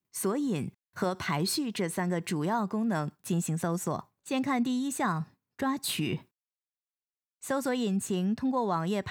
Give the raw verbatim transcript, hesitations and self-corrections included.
索引和排序这三个主要功能进行搜索。先看第一项，抓取。搜索引擎通过网页